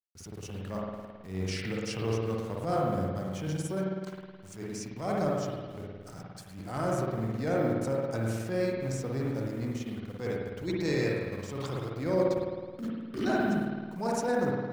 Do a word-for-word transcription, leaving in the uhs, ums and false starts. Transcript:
בספר שנקרא שלוש בנות חווה מ-אלפיים ושש עשרה, והיא סיפרה גם שהתביעה הזאת מגיעה לצד אלפי מסרים אלימים שהיא מקבלת בטוויטר, ברשתות חברתיות, כמו אצלנו.